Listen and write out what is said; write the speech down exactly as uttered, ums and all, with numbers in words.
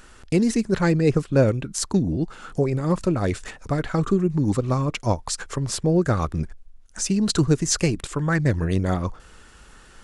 Anything that I may have learned at school or in after life about how to remove a large ox from a small garden seems to have escaped from my memory now.